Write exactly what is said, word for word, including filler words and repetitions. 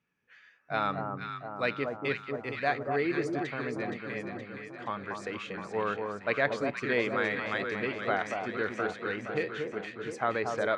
Um, um, like if, if, if that grade is determined in, in conversation, or like actually today, my, my debate class did their first grade pitch, which is how they set up